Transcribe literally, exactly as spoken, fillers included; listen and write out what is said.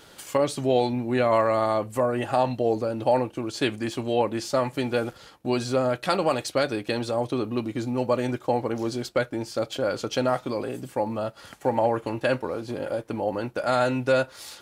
First of all, we are uh, very humbled and honored to receive this award. It's something that was uh, kind of unexpected. It came out of the blue because nobody in the company was expecting such a, such an accolade from uh, from our contemporaries at the moment. And uh,